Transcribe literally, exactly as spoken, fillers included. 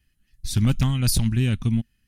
Ce matin, l'Assemblée a commencé.